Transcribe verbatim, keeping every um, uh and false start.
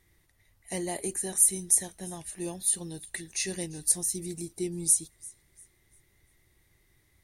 Elle a exercé une certaine influence sur notre culture et notre sensibilité musique.